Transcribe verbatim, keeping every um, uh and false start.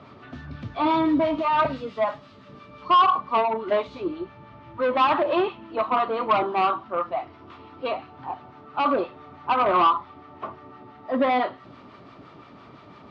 And there is a popcorn machine. Without it, your holiday will not perfect. Here, uh, okay, everyone. The